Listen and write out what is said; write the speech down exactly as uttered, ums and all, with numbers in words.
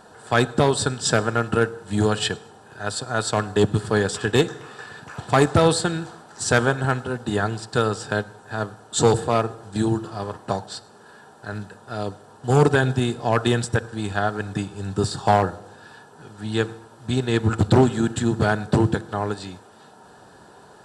five thousand seven hundred viewership as, as on day before yesterday. five thousand seven hundred youngsters had, have so far viewed our talks, and uh, more than the audience that we have in, the, in this hall. We have been able to, through YouTube and through technology,